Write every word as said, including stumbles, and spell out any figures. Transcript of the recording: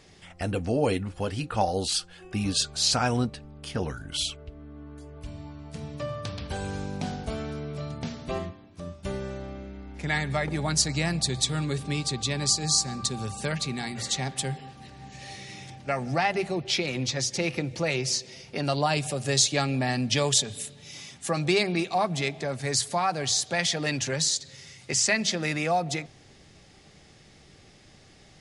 and avoid what he calls these silent killers. Can I invite you once again to turn with me to Genesis and to the thirty-ninth chapter? A radical change has taken place in the life of this young man, Joseph. From being the object of his father's special interest, essentially the object